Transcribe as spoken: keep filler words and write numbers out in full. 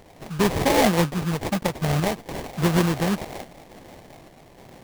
Décembre mille neuf cent quatre-vingt-neuf devenait donc